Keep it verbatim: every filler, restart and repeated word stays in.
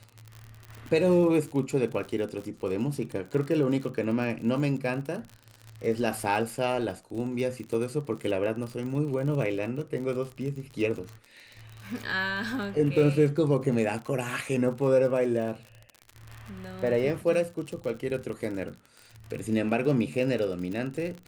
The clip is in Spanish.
Pero escucho de cualquier otro tipo de música. Creo que lo único que no me, no me encanta es la salsa, las cumbias y todo eso, porque la verdad no soy muy bueno bailando, tengo dos pies izquierdos. Ah, ok. Entonces como que me da coraje no poder bailar. Pero No, allá en fuera escucho cualquier otro género. Pero sin embargo mi género dominante